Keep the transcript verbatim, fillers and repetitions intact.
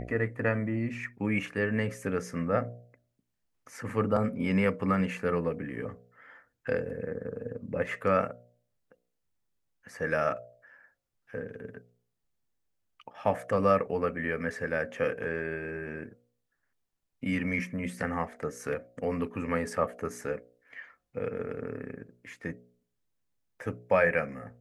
gerektiren bir iş. Bu işlerin ekstrasında sıfırdan yeni yapılan işler olabiliyor. Ee, başka mesela e, haftalar olabiliyor. Mesela ça- e, yirmi üç Nisan haftası, on dokuz Mayıs haftası, e, işte tıp bayramı.